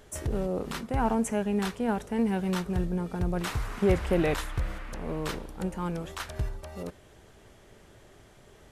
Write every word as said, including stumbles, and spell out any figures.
Դե առանց հեղինակի արդեն հեղինակն էլ բնականաբար երգել էր ընդհանուր